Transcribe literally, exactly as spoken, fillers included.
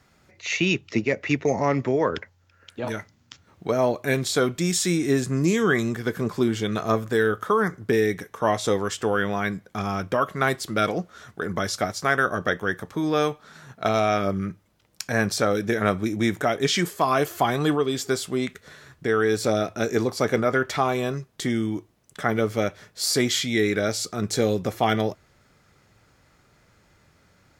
cheap to get people on board. Yep. Yeah. Well, and so D C is nearing the conclusion of their current big crossover storyline, uh, Dark Knight's Metal, written by Scott Snyder, art by Greg Capullo. Um, and so you know, we, we've got issue five finally released this week. There is a, a it looks like another tie-in to kind of uh, satiate us until the final